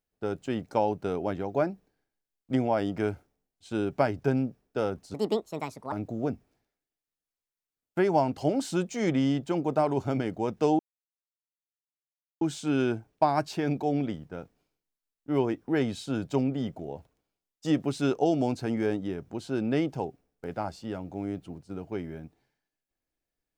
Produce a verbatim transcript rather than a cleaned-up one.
的最高的外交官，另外一个是拜登的子弟兵，现在是国安顾问。飞往同时距离中国大陆和美国都都是八千公里的瑞瑞士中立国，既不是欧盟成员，也不是 NATO 北大西洋公约组织的会员。